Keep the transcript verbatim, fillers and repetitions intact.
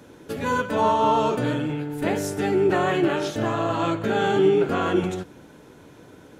Geborgen, fest in deiner starken Hand.